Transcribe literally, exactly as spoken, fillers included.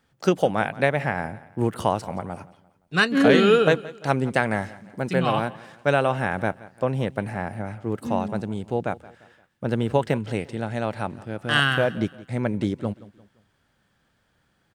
คือผมอะได้ไปหา root cause ของมันมาแล้วนั่นคืเฮ้ยอไปทำจริงจังนะมันจริเป็นงเหรแบบอว่าเวลาเราหาแบบต้นเหตุปัญหาใช่ป่ะ root อื cause มันจะมมีพวกแบบมันจะมีพวกเทมเพลตที่เราให้เราทำเพื่อเพื่ออ่าเพื่อดิกให้มันดีฟลง